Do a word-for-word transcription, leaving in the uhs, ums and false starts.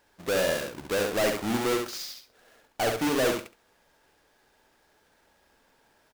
the Don't Like remix. I feel like